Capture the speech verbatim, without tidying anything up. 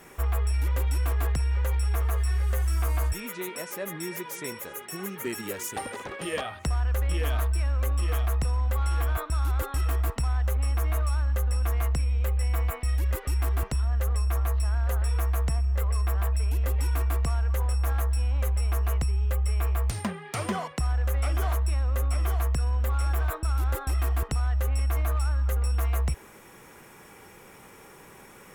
D J S M Music Center, Cool Beria se. Yeah, yeah, yeah.